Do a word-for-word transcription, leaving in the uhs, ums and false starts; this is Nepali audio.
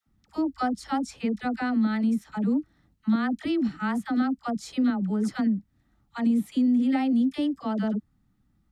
को कच्छ क्षेत्रका मानिसहरू मातृभाषामा कच्छीमा बोल्छन् अनि सिन्धीलाई निकै कदर